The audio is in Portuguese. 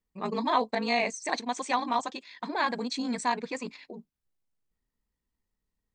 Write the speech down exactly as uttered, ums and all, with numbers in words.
Algo normal, pra mim é, sei lá, tipo uma social normal, só que arrumada, bonitinha, sabe, porque assim, o